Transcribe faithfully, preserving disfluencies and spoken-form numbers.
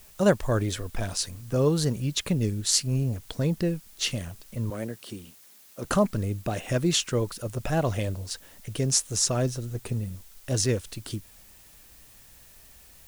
Other parties were passing, those in each canoe singing a plaintive chant in minor key, accompanied by heavy strokes of the paddle handles against the sides of the canoe, as if to keep